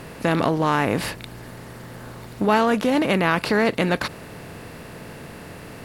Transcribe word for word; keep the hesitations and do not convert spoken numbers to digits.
them alive. While again inaccurate in the